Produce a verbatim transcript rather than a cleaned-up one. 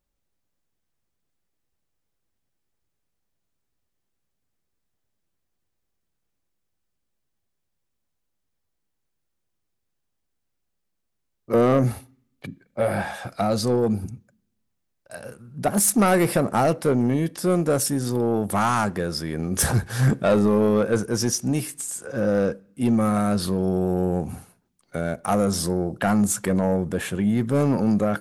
Äh, äh, also, äh, das mag ich an alten Mythen, dass sie so vage sind. Also es, es ist nicht äh, immer so äh, alles so ganz genau beschrieben und da